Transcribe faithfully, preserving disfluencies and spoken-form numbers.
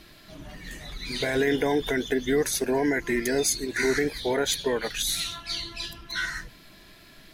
Balindong contributes raw materials including forest products.